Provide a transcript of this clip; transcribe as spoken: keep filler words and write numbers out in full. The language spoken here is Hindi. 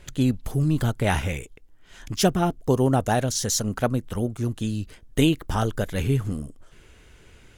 की भूमिका क्या है? जब आप कोरोना वायरस से संक्रमित रोगियों की देखभाल कर रहे हों